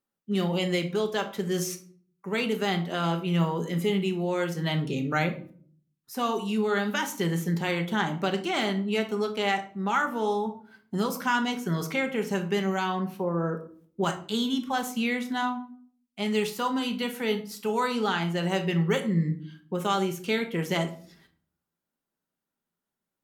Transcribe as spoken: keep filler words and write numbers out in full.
you know, and they built up to this great event of, you know, Infinity Wars and Endgame, right? So you were invested this entire time. But again, you have to look at Marvel, and those comics and those characters have been around for, what, eighty plus years now? And there's so many different storylines that have been written with all these characters that